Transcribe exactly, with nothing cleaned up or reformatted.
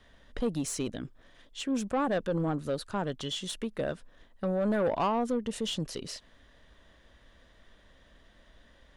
Peggy see them. She was brought up in one of those cottages you speak of, and will know all their deficiencies.